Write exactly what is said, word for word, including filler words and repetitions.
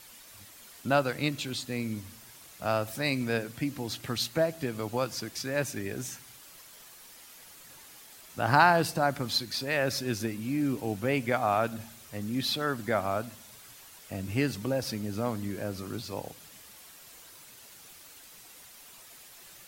Another interesting uh, thing, that people's perspective of what success is. The highest type of success is that you obey God and you serve God, and His blessing is on you as a result.